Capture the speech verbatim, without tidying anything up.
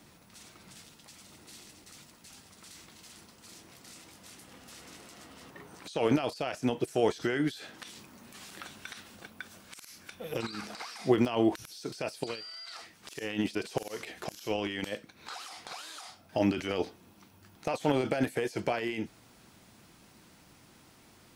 So we're now tightening up the four screws, and we've now successfully changed the torque control unit on the drill. That's one of the benefits of buying